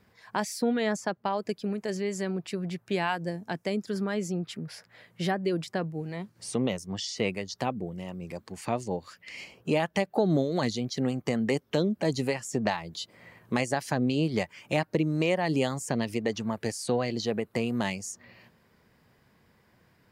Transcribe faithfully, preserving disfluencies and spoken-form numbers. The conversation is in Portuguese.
assumem essa pauta que muitas vezes é motivo de piada, até entre os mais íntimos. Já deu de tabu, né? Isso mesmo, chega de tabu, né, amiga? Por favor. E é até comum a gente não entender tanta diversidade. Mas a família é a primeira aliança na vida de uma pessoa L G B T I mais.